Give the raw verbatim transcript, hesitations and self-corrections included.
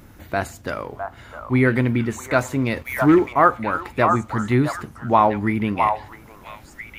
Manifesto. We are going to be discussing it through artwork that we produced while reading it.